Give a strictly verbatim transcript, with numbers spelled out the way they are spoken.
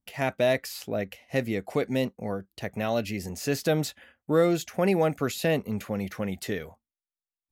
CapEx, like heavy equipment or technologies and systems, rose twenty-one percent in twenty twenty-two.